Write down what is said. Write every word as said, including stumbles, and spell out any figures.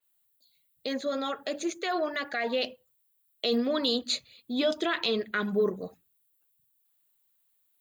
En su honor existe una calle en Múnich y otra en Hamburgo.